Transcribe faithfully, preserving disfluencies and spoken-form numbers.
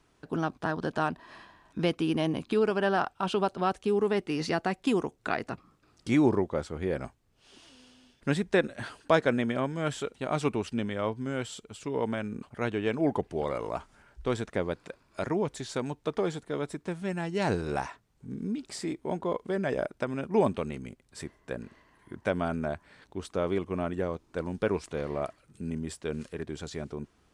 Kun taivutetaan vetinen, Kiuruvedellä asuvat ovat kiuruvetisiä tai kiurukkaita. Kiurukas on hieno. No sitten paikan nimi on myös ja asutusnimi on myös Suomen rajojen ulkopuolella. Toiset käyvät Ruotsissa, mutta toiset käyvät sitten Venäjällä. Miksi, onko Venäjä tämmöinen luontonimi sitten tämän Kustaa Vilkunan jaottelun perusteella nimistön erityisasiantuntija